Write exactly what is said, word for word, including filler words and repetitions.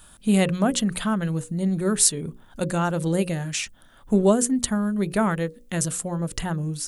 He had much in common with Ningirsu, a god of Lagash, who was in turn regarded as a form of Tammuz.